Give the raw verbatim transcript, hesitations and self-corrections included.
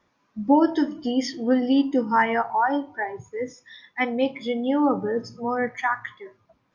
Both of these will lead to higher oil prices and make renewables more attractive.